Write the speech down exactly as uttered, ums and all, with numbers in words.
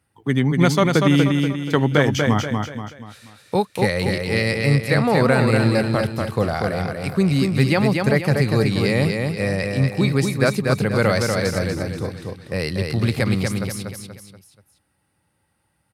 Quindi, quindi una sorta, una sorta di, di diciamo, benchmark. benchmark. Ok, okay eh, entriamo, entriamo ora nel, nel particolare. particolare. E quindi, quindi vediamo, vediamo tre categorie eh, in cui questi dati potrebbero essere d'aiuto. Eh, le pubbliche amministrazioni.